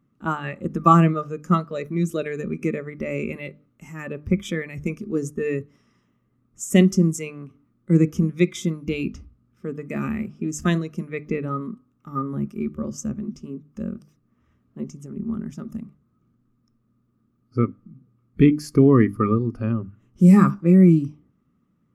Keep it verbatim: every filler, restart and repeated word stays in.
uh, at the bottom of the Conclave newsletter that we get every day, and it had a picture, and I think it was the sentencing or the conviction date for the guy. He was finally convicted on, on like April seventeenth of nineteen seventy-one or something. It's a big story for a little town. Yeah, very...